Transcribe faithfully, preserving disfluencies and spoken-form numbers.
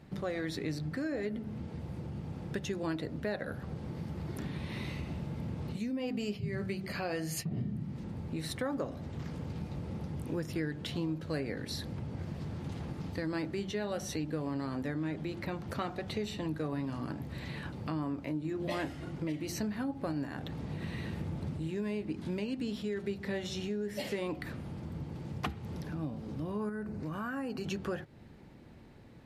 players is good, but you want it better. You may be here because you struggle with your team players. There might be jealousy going on. There might be com- competition going on. Um, and you want maybe some help on that. You may be, may be here because you think, oh, Lord, why did you put